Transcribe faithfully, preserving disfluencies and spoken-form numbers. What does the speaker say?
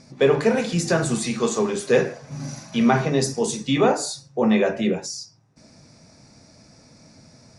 ¿Pero qué registran sus hijos sobre usted? ¿Imágenes positivas o negativas?